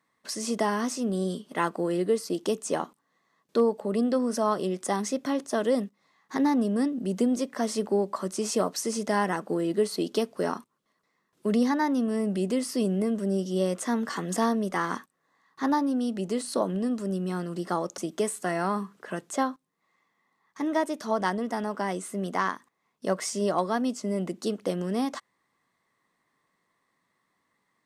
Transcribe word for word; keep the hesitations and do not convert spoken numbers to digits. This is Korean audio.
없으시다 하시니 라고 읽을 수 있겠지요. 또 고린도후서 일 장 십팔 절은 하나님은 믿음직하시고 거짓이 없으시다 라고 읽을 수 있겠고요. 우리 하나님은 믿을 수 있는 분이기에 참 감사합니다. 하나님이 믿을 수 없는 분이면 우리가 어찌 있겠어요? 그렇죠? 한 가지 더 나눌 단어가 있습니다. 역시 어감이 주는 느낌 때문에